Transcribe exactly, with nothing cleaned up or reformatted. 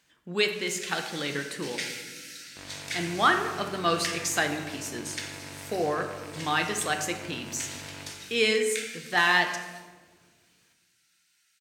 with this calculator tool. And one of the most exciting pieces for my dyslexic peeps is that